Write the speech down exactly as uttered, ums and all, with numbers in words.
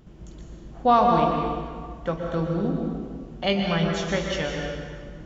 Huawei, Doctor Wu, and MindStretcher.